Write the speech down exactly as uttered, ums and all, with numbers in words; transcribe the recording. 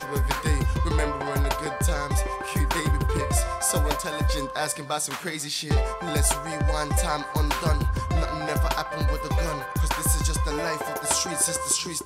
every day, remembering the good times, cute baby pics, so intelligent, asking about some crazy shit. Let's rewind time undone. Nothing ever happened with a gun, cause this is just the life of the streets. It's the streets.